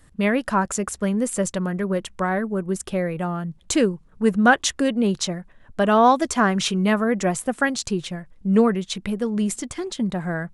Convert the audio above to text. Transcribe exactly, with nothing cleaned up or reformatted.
Mary Cox explained the system under which Briarwood was carried on, too, with much good nature, but all the time she never addressed the French teacher, nor did she pay the least attention to her.